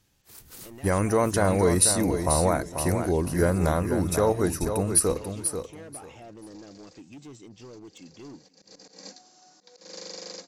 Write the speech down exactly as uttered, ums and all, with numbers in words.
杨庄站位西五环外，苹果园南路交汇处东侧。